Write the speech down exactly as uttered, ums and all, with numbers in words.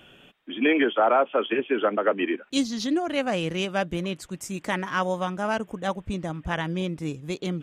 zvinenge zvarasa zvese zvandakamirira. Izvi zvinoreva here vaBennett kuti kana avo vanga vari kuda kupinda muparamende veM